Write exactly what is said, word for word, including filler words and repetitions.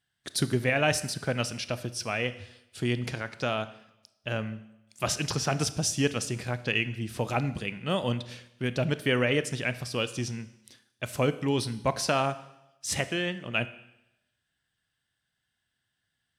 zu gewährleisten zu können, dass in Staffel zwei für jeden Charakter ähm, was Interessantes passiert, was den Charakter irgendwie voranbringt. Ne? Und wir, damit wir Ray jetzt nicht einfach so als diesen erfolglosen Boxer setteln und ein